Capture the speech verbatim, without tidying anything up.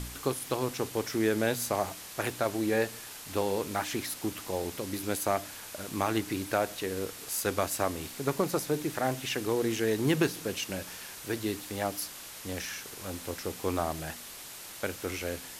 Všetko z toho, čo počujeme, sa pretavuje do našich skutkov. To by sme sa mali pýtať seba samých. Dokonca svätý František hovorí, že je nebezpečné vedieť viac, než len to, čo konáme. Pretože